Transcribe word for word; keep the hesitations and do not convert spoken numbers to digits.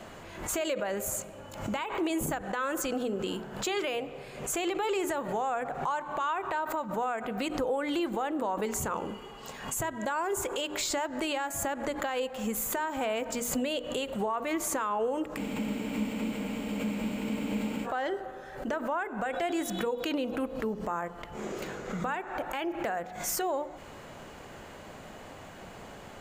Syllables. That means Sabdans in Hindi. Children, syllable is a word or part of a word with only one vowel sound. शब्दांश एक शब्द या शब्द का एक हिस्सा है जिसमें एक vowel sound. The word butter is broken into two parts, but and ter. So